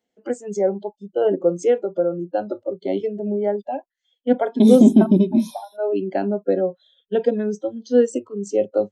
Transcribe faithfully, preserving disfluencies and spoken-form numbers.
presenciar un poquito del concierto, pero ni tanto porque hay gente muy alta y aparte todos están brincando, brincando, pero lo que me gustó mucho de ese concierto